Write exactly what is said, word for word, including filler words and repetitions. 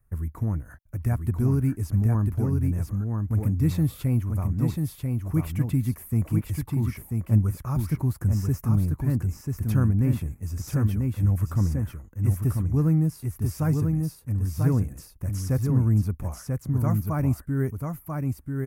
every corner. Adaptability is more important than ever. When conditions change without notice, quick strategic thinking is crucial. And with obstacles consistently impending, determination is essential in overcoming them. It's this willingness, decisiveness, and resilience that sets Marines apart. With our fighting spirit, with our fighting spirit.